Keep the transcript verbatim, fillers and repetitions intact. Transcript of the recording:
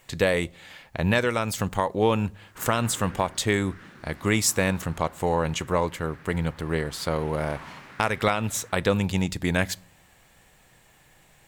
today. Uh, Netherlands from pot one, France from pot two, uh, Greece then from pot four, and Gibraltar bringing up the rear. So uh, at a glance, I don't think you need to be an expert